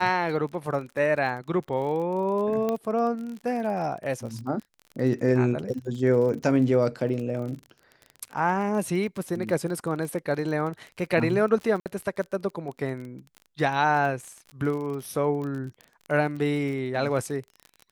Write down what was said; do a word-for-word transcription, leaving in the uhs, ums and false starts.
Ah, Grupo Frontera. Grupo Frontera. Esos. Ajá. Él, él- Ándale. él los llevó- también llevó a Karim León. Ah, sí, pues tiene canciones con este Karim León. Que Karim Ajá. León últimamente está cantando como que en jazz, blues, soul, R and B, algo así.